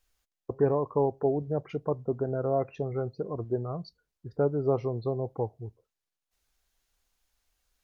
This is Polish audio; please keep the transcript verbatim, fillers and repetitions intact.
"Dopiero około południa przypadł do generała książęcy ordynans i wtedy zarządzono pochód."